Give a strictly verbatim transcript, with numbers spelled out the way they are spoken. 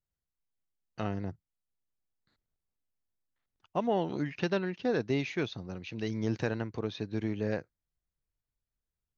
Aynen. Ama o ülkeden ülkeye de değişiyor sanırım. Şimdi İngiltere'nin prosedürüyle